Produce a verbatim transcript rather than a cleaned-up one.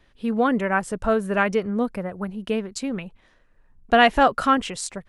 He wondered, I suppose, that I didn't look at it when he gave it to me. But I felt conscience-stricken.